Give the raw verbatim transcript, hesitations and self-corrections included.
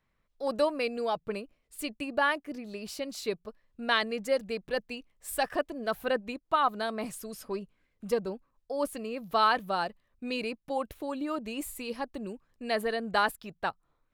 ਉਦੋਂ ਮੈਨੂੰ ਆਪਣੇ ਸਿਟੀਬੈਂਕ ਰਿਲੇਸ਼ਨਸ਼ਿਪ ਮੈਨੇਜਰ ਦੇ ਪ੍ਰਤੀ ਸਖ਼ਤ ਨਫ਼ਰਤ ਦੀ ਭਾਵਨਾ ਮਹਿਸੂਸ ਹੋਈ ਜਦੋਂ ਉਸ ਨੇ ਵਾਰ ਵਾਰ ਮੇਰੇ ਪੋਰਟਫੋਲੀਓ ਦੀ ਸਿਹਤ ਨੂੰ ਨਜ਼ਰਅੰਦਾਜ਼ ਕੀਤਾ